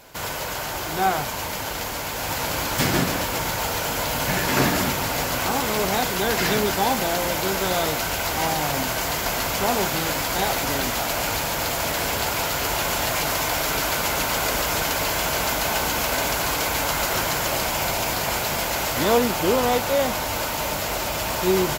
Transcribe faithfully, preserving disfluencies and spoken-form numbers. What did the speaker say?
Nah. I don't know what happened there because it was on there. There's a um, funnels in the snap again. You know what he's doing right there? He's